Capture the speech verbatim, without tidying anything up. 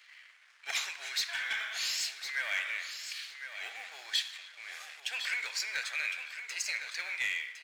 뭐 보고 싶은 꿈의 와인을 뭐 보고 싶은 꿈의 와인. 전 그런 게 없습니다. 저는 테이스팅을 못 해본 게